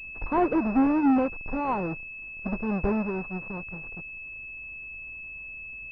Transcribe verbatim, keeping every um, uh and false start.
how it will not try to become dangerous and sarcastic.